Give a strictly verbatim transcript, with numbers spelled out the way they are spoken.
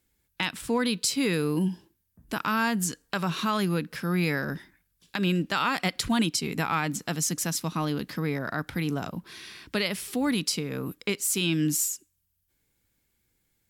At forty-two, the odds of a Hollywood career, I mean, the, at twenty-two, the odds of a successful Hollywood career are pretty low. But at forty-two, it seems